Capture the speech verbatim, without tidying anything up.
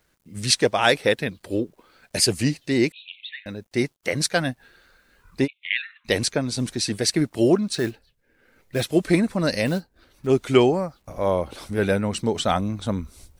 Vi skal bare ikke have den bro. Altså vi, det er ikke det er danskerne. Det er danskerne, som skal sige, hvad skal vi bruge den til? Lad os bruge penge på noget andet. Noget klogere. Og vi har lavet nogle små sange, som